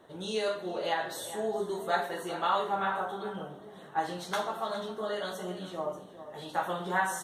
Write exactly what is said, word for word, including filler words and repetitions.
maníaco, é absurdo, vai fazer mal e vai matar todo mundo. A gente não está falando de intolerância religiosa, a gente está falando de racismo.